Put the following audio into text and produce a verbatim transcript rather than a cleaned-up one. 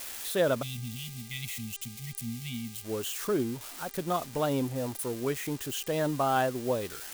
said about his obligations to drinking needs was true, I could not blame him for wishing to stand by the waiter.